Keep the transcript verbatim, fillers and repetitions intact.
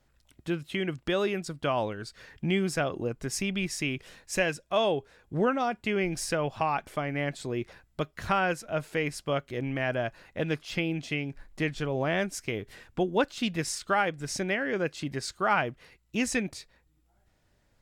to the tune of billions of dollars. News outlet, the C B C, says, oh, we're not doing so hot financially because of Facebook and Meta and the changing digital landscape. But what she described, the scenario that she described, isn't